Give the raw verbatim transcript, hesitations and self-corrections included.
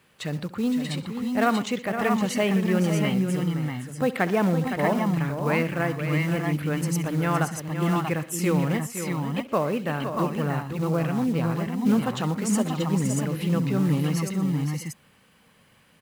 centoquindici, eravamo circa trentasei milioni e mezzo. Poi caliamo un po' tra guerra, epidemia di influenza spagnola, emigrazione, e poi da dopo la prima guerra mondiale non facciamo che salire di numero fino più o meno ai sessanta.